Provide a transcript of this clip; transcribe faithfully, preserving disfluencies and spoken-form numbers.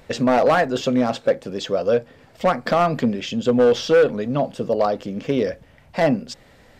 Might like the sunny aspect of this weather, flat calm conditions are most certainly not to the liking here, hence